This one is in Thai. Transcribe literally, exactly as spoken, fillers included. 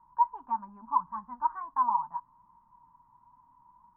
ก็ที่แกมายืมของฉันฉันก็ให้ตลอดอะ